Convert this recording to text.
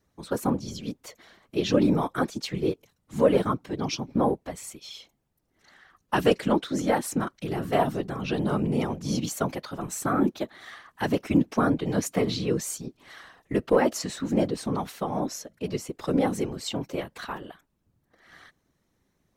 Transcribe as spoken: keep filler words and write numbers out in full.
en soixante-dix-huit et joliment intitulé « Voler un peu d'enchantement au passé ». Avec l'enthousiasme et la verve d'un jeune homme né en dix-huit cent quatre-vingt-cinq, avec une pointe de nostalgie aussi, le poète se souvenait de son enfance et de ses premières émotions théâtrales.